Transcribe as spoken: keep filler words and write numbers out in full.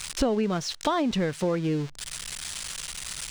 So we must find her for you.